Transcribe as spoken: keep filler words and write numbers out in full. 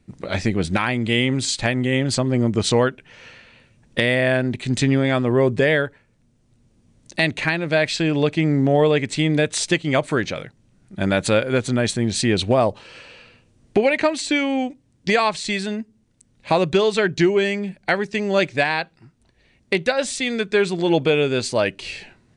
I think it was nine games, ten games, something of the sort, and continuing on the road there and kind of actually looking more like a team that's sticking up for each other. And that's a that's a nice thing to see as well. But when it comes to the offseason, how the Bills are doing, everything like that, it does seem that there's a little bit of this like